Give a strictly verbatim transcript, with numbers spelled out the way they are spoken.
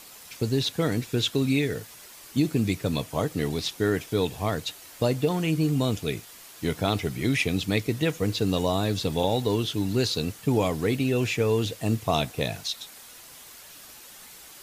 for this current fiscal year. You can become a partner with Spirit-Filled Hearts by donating monthly. Your contributions make a difference in the lives of all those who listen to our radio shows and podcasts.